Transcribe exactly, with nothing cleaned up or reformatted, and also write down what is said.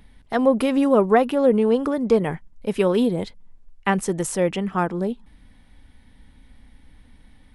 and we'll give you a regular New England dinner, if you'll eat it," answered the surgeon heartily.